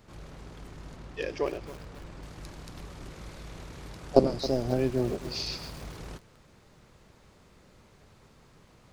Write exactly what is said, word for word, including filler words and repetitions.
Yeah, join it. Hello, Sam. How are you doing?